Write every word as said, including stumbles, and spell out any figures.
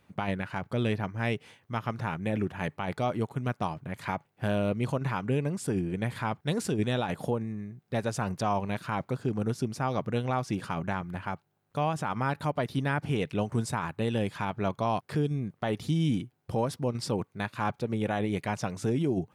ไปนะครับก็เลยทำให้บางคำถามเนี่ยหลุดหายไปก็ยกขึ้นมาตอบนะครับเอ่อมีคนถามเรื่องหนังสือนะครับหนังสือเนี่ยหลายคนอยากจะสั่งจองนะครับก็คือมนุษย์ซึมเศร้ากับเรื่องเล่าสีขาวดำนะครับก็สามารถเข้าไปที่หน้าเพจลงทุนศาสตร์ได้เลยครับแล้วก็ขึ้นไปที่โพสต์บนสุดนะครับจะมีรายละเอียดการสั่งซื้ออยู่